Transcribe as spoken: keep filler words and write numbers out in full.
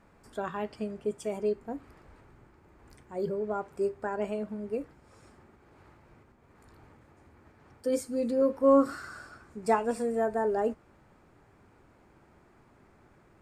मुस्कुराहट है इनके चेहरे पर। आई होप आप देख पा रहे होंगे। तो इस वीडियो को ज़्यादा से ज़्यादा लाइक